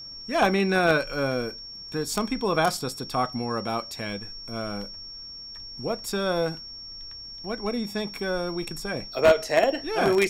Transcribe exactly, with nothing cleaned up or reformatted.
Yeah, I mean, uh, uh, there's, some people have asked us to talk more about Ted. Uh, what, uh, what, what do you think uh, we could say about Ted? Yeah, I mean, we